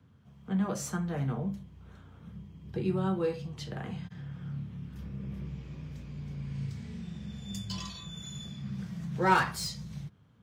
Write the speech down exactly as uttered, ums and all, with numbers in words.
I know it's Sunday and all, but you are working today. Right.